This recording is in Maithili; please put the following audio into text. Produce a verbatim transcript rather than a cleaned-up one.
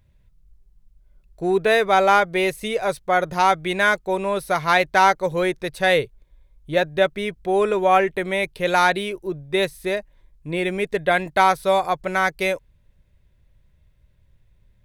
कूदयवला बेसी स्पर्धा बिना कोनो सहायताक होइत छै, यद्यपि पोल वॉल्टमे खेलाड़ी उद्देश्य निर्मित डण्टासँ अपनाकेँ ऊपर उठबैत छथि।